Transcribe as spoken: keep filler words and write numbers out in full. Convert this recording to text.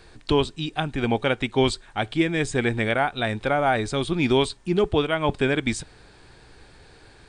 y antidemocráticos, a quienes se les negará la entrada a Estados Unidos y no podrán obtener visa.